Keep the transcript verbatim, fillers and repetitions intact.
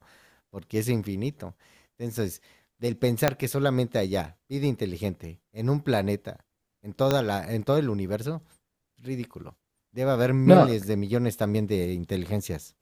porque es infinito. Entonces, del pensar que solamente allá, vida inteligente, en un planeta, en toda la, en todo el universo, ridículo. Debe haber miles no. de millones también de inteligencias.